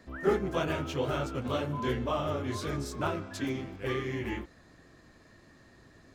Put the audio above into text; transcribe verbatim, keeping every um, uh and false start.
Prudent Financial has been lending money since nineteen eighty.